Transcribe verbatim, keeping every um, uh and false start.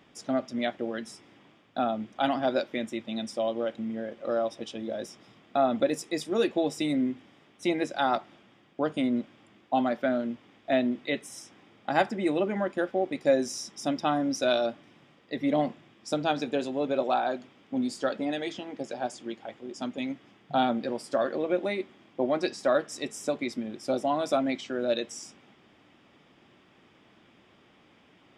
to come up to me afterwards. Um, I don't have that fancy thing installed where I can mirror it, or else I'd show you guys. Um, but it's it's really cool seeing seeing this app working on my phone, and it's I have to be a little bit more careful because sometimes uh, if you don't sometimes if there's a little bit of lag when you start the animation because it has to recalculate something, um, it'll start a little bit late. But once it starts, it's silky smooth. So as long as I make sure that it's